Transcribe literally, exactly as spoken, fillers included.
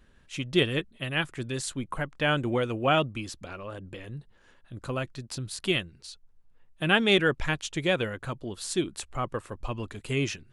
She did it, and after this we crept down to where the wild beast battle had been, and collected some skins. And I made her patch together a couple of suits proper for public occasion.